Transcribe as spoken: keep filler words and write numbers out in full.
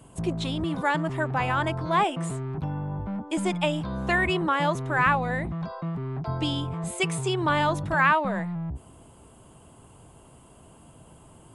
could Jamie run with her bionic legs? Is it A, thirty miles per hour, B, sixty miles per hour,